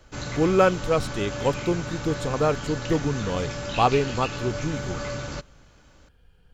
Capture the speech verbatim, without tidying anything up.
কল্যাণ ট্রাস্টে কর্তনকৃত চাঁদার চোদ্দ গুণ নয়, পাবেন মাত্র দুই গুণ